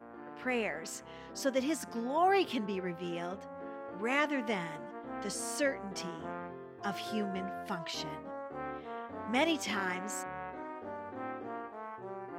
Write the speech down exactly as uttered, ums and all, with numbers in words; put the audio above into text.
prayers so that His glory can be revealed rather than the certainty of human function. Many times,